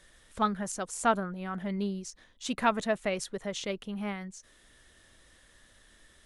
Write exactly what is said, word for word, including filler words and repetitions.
flung herself suddenly on her knees. She covered her face with her shaking hands.